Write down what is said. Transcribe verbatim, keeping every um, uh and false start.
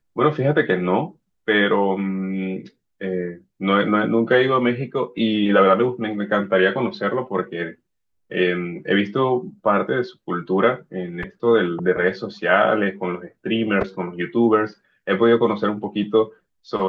Bueno, fíjate que no, pero mm, eh, no, he- no he- nunca he ido a México y la verdad me, gust- me- me encantaría conocerlo porque eh, he visto parte de su cultura en esto del- de redes sociales, con los streamers, con los youtubers. He podido conocer un poquito